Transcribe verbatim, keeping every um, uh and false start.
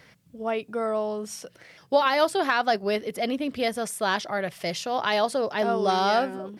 white girls. Well, I also have like with it's anything P S L slash artificial. I also I oh, love yeah.